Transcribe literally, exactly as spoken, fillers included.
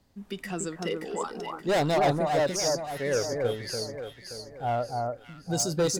because, because of day one. Yeah, no, I think that's fair because uh, uh, this is basically